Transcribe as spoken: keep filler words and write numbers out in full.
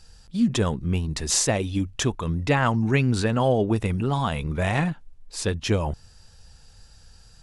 "You don't mean to say you took 'em down, rings and all, with him lying there?" said Joe.